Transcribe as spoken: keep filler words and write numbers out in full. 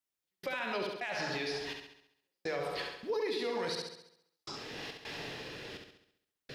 find those passages, what is your response?